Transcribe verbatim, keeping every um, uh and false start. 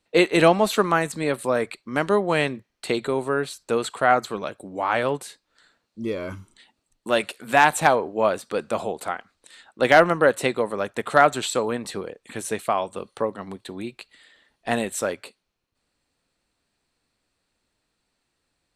It it almost reminds me of like, remember when takeovers, those crowds were like wild? Yeah. Like that's how it was, but the whole time. Like I remember at Takeover, like the crowds are so into it because they follow the program week to week, and it's like